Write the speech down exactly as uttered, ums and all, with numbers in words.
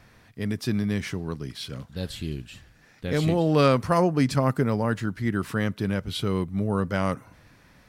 and it's an initial release. So that's huge. That's and huge. We'll uh, probably talk in a larger Peter Frampton episode more about